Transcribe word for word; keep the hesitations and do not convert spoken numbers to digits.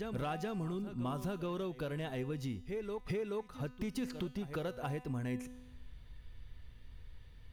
राजा म्हणून माझा गौरव करण्याऐवजी हे लोक हे लोक हत्तीची स्तुती करत आहेत म्हणायचे.